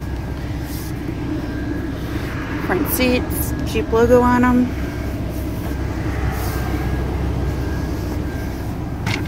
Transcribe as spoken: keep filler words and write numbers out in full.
Front seats, Jeep logo on them.